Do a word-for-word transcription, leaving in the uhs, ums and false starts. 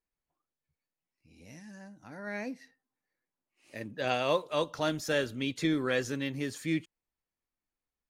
Yeah. All right. And uh, oh, oh, Clem says, "Me too." Resin in his future.